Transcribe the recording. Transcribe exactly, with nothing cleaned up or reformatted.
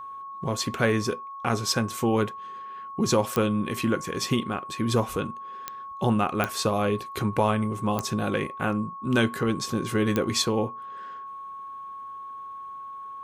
whilst he plays as a centre-forward, was often, if you looked at his heat maps, he was often on that left side, combining with Martinelli. And no coincidence, really, that we saw